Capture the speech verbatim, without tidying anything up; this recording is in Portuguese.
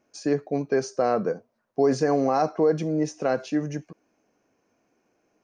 ser contestada, pois é um ato administrativo de